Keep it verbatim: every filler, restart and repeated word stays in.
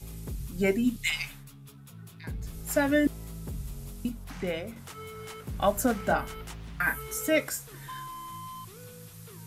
Yedi at seven. De. Alta da at six.